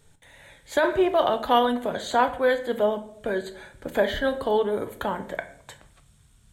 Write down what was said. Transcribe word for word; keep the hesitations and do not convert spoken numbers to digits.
Some people are calling for a software developer's professional code of conduct.